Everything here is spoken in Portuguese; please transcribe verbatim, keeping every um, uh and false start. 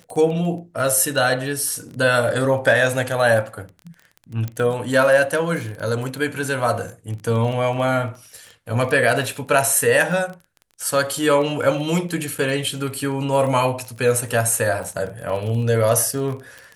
como as cidades da, europeias naquela época. Então, e ela é até hoje, ela é muito bem preservada. Então é uma, é uma pegada tipo pra serra, só que é, um, é muito diferente do que o normal que tu pensa que é a serra, sabe? É um negócio.